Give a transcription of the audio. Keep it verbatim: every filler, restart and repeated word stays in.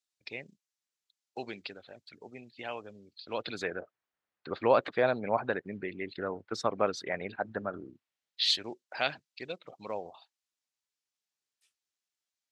مكان open كده فاهم، في الopen في هوا جميل في الوقت اللي زي ده، تبقى في الوقت فعلًا من واحدة ل02:00 بالليل كده وتسهر بقى لس يعني إيه لحد ما ال الشروق هَه كده تروح مروّح.